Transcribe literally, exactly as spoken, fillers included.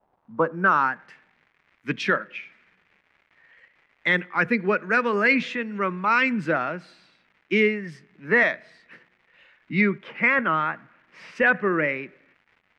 but not the church. And I think what Revelation reminds us is this: you cannot separate